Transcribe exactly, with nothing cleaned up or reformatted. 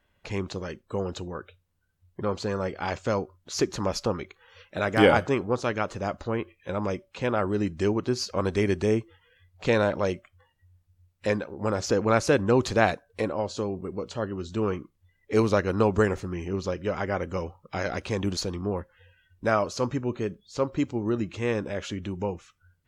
came to like going to work. You know what I'm saying? Like I felt sick to my stomach. And I got, yeah. I think once I got to that point and I'm like, can I really deal with this on a day to day? Can I like, and when I said, when I said no to that and also with what Target was doing, it was like a no brainer for me. It was like, yo, I gotta go. I, I can't do this anymore. Now, some people could, some people really can actually do both.